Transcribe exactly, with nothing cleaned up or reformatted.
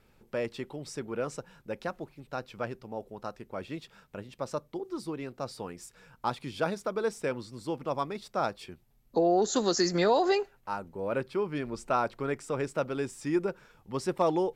Pet aí com segurança. Daqui a pouquinho Tati vai retomar o contato aqui com a gente para a gente passar todas as orientações. Acho que já restabelecemos. Nos ouve novamente, Tati? Ouço, vocês me ouvem? Agora te ouvimos, Tati. Conexão restabelecida. Você falou